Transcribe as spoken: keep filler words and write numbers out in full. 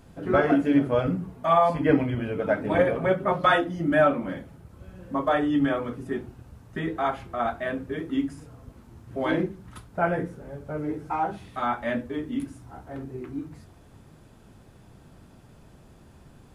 By téléphone, si vous avez besoin de contacter. Moi, je vais par email. Je vais par email qui c'est T H A N E X. Tanex. H A N E X.